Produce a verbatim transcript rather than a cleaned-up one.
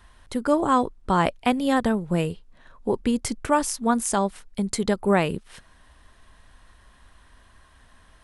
To go out by any other way would be to thrust oneself into the grave.